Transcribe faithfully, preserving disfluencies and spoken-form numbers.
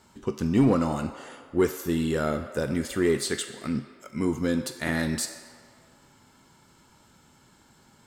put the new one on with the uh, that new three eight six one movement, and